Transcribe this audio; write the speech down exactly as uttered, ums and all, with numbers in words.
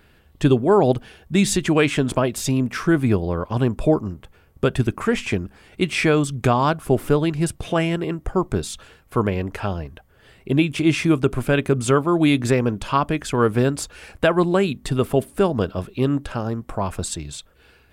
To the world, these situations might seem trivial or unimportant, but to the Christian, it shows God fulfilling His plan and purpose for mankind. In each issue of the Prophetic Observer, we examine topics or events that relate to the fulfillment of end-time prophecies.